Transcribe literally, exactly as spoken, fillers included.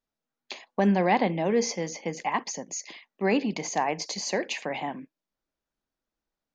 When Loretta notices his absence, Brady decides to search for him.